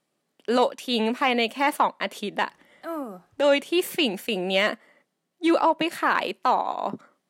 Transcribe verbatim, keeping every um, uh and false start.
โละทิ้งภายในแค่สองอาทิตย์อะโดยที่สิ่งสิ่งเนี้ยยูเอาไปขายต่อ